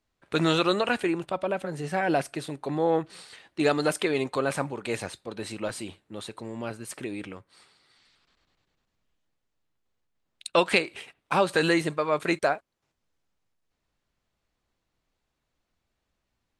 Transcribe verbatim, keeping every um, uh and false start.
Pues nosotros nos referimos papa a la francesa a las que son como, digamos, las que vienen con las hamburguesas, por decirlo así. No sé cómo más describirlo. Ok, a ustedes le dicen papa frita.